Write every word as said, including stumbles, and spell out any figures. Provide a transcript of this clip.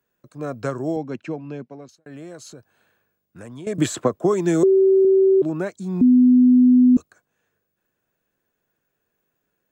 Окна дорога, темная полоса леса, на небе спокойная луна и